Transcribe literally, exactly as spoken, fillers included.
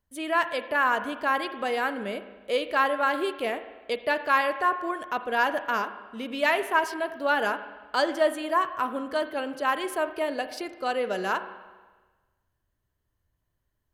Jazeera एकटा आधिकारिक बयानमे एहि कार्यवाहीकेँ एकटा कायरतापूर्ण अपराध आ लीबियाई शासनक द्वारा अल जज़ीरा आ हुनकर कर्मचारीसभकेँ लक्षित करय वला